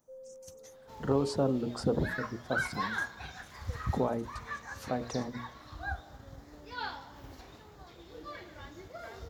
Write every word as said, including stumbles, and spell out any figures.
Rosa looks up for the first time, quite frightened.